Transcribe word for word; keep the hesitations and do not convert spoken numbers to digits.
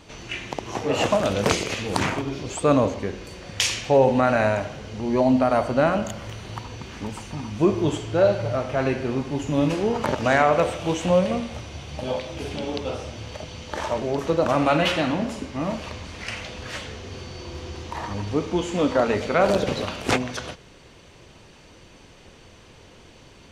ishxonada ustanovka. Xo'p, mana bu yon tarafidan выпускda kollektor выпускnoymi bu? Mayog'ida выпускnoymi? Yo'q, o'rtasi. O'rtada mana ekan u, ha? Выпускной kollektor adashmasa.